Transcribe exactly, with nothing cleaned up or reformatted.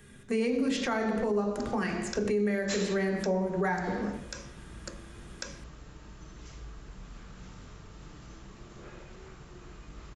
The English tried to pull up the planks, but the Americans ran forward rapidly.